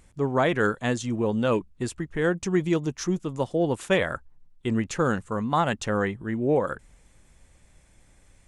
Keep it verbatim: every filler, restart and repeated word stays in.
The writer, as you will note, is prepared to reveal the truth of the whole affair in return for a monetary reward.